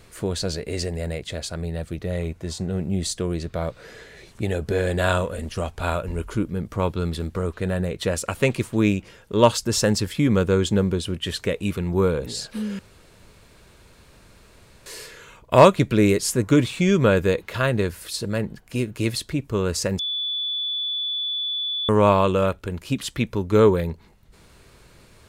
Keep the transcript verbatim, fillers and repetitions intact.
force as it is in the N H S. I mean, every day there's no news stories about, you know, burnout and dropout and recruitment problems and broken N H S. I think if we lost the sense of humour, those numbers would just get even worse. Yeah. Mm. Arguably, it's the good humour that kind of cement give, gives people a sense of morale up and keeps people going.